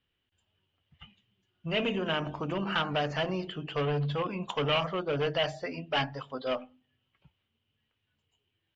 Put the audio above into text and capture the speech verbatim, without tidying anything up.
نمیدونم کدوم هموطنی تو تورنتو این کلاه رو داده دست این بنده خدا